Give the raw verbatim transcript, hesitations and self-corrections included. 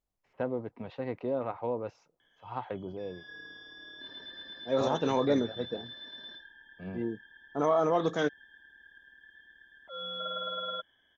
سببت مشاكل كده، راح هو بس صحح الجزئيه دي. ايوه صراحه هو جامد في الحته يعني. مم. انا انا برضو كان